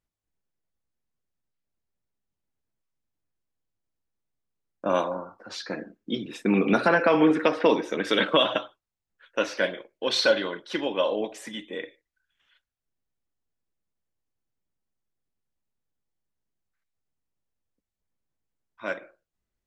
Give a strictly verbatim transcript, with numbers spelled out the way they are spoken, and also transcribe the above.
ああ、確かに。いいですね。でもなかなか難しそうですよね、それは。確かに。おっしゃるように規模が大きすぎて。はい。